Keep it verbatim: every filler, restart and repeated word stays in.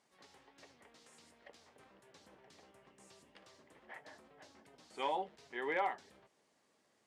So, here we are.